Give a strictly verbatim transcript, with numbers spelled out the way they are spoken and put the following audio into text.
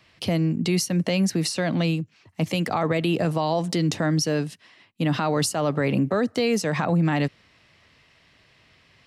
can do some things. We've certainly, I think, already evolved in terms of, you know, how we're celebrating birthdays or how we might have